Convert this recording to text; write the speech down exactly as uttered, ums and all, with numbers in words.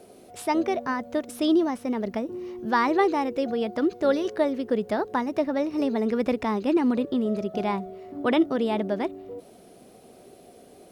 சங்கர் ஆத்தூர் சீனிவாசன் அவர்கள் வாழ்வாதாரத்தை உயர்த்தும் தொழில் கல்வி குறித்த பல தகவல்களை வழங்குவதற்காக நம்முடன் இணைந்திருக்கிறார். உடன் உரையாடுபவர்